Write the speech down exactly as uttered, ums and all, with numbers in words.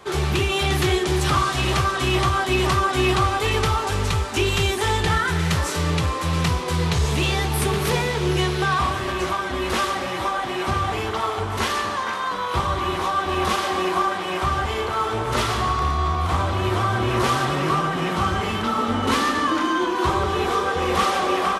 Wir sind Holly, Holly, Holly, Holly, Hollywood. Diese Nacht wird zum Film gemacht. Holly, Holly, Holly, Hollywood. Holly, Holly, Holly, Holly, Hollywood. Holly, Holly, Holly, Holly, Hollywood. Holly, Holly, Holly, Holly.